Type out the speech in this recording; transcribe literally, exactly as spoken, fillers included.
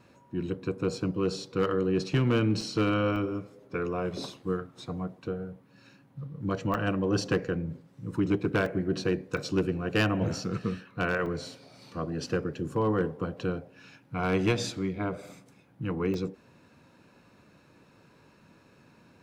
If you looked at the simplest, uh, earliest humans, uh, their lives were somewhat uh, much more animalistic, and if we looked it back, we would say that's living like animals. uh, it was probably a step or two forward, but uh, uh, yes, we have you know ways of